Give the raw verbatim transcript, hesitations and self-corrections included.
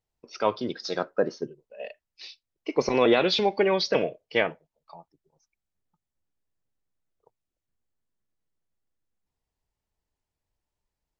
使う筋肉違ったりするので、結構そのやる種目に応じてもケアの方法が変わってきます。